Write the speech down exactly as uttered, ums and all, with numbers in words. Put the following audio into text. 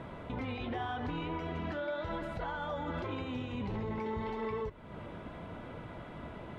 Vì đã biết cớ sao thì buồn.